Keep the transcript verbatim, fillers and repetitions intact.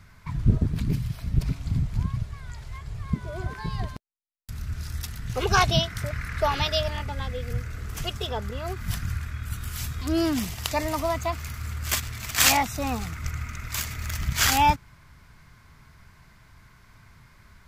हम कहा थे तो हमें देखना तो ना देखना पिट्टी कब भी हूँ हम्म चल नको बच्चा ऐसे